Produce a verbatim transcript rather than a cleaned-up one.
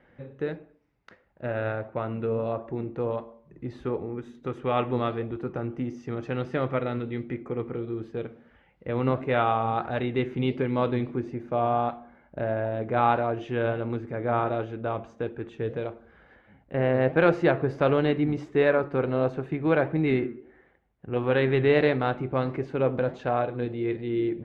eh, quando appunto il suo, questo suo album ha venduto tantissimo, cioè non stiamo parlando di un piccolo producer, è uno che ha, ha ridefinito il modo in cui si fa eh, garage, la musica garage, dubstep eccetera. Eh, però sì, ha questo alone di mistero attorno alla sua figura, quindi lo vorrei vedere, ma tipo anche solo abbracciarlo e dirgli